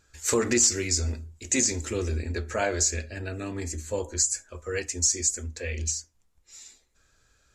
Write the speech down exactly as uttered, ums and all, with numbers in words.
For this reason, it is included in the privacy and anonymity-focused operating system Tails.